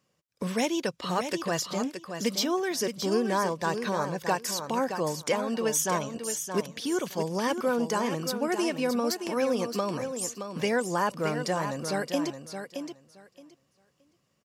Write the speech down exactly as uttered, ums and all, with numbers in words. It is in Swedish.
Ready to pop Ready the question? Pop the question? The jewelers at Blue Nile dot com have got sparkle down to a science with beautiful lab-grown diamonds worthy of your most brilliant moments. Their lab-grown diamonds are independent.